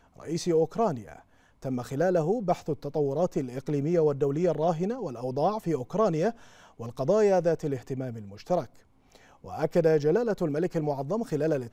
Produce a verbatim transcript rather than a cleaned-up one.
رئيس أوكرانيا. تم خلاله بحث التطورات الإقليمية والدولية الراهنة والأوضاع في أوكرانيا والقضايا ذات الاهتمام المشترك. وأكد جلالة الملك المعظم خلال